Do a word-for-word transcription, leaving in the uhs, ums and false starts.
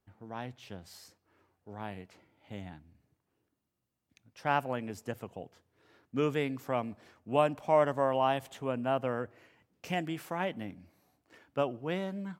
righteous right hand. Traveling is difficult. Moving from one part of our life to another can be frightening. But when